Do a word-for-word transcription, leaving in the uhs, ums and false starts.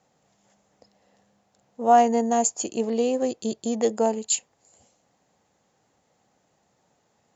вайны насти ивлеевой и иды галич